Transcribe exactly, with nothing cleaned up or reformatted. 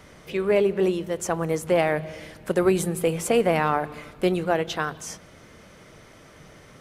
If you really believe that someone is there for the reasons they say they are, then you've got a chance.